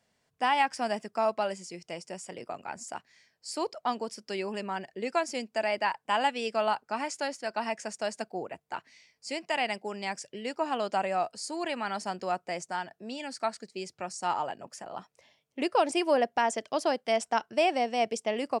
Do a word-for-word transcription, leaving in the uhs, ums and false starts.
Tämä jakso on tehty kaupallisessa yhteistyössä Lykon kanssa. Sut on kutsuttu juhlimaan Lykon synttäreitä tällä viikolla kahdestoista kahdeksastoista kuudetta Synttäreiden kunniaksi Lyko haluaa tarjoaa suurimman osan tuotteistaan miinus kaksikymmentäviisi prosenttia alennuksella. Lykon sivuille pääset osoitteesta double-u double-u double-u piste lyko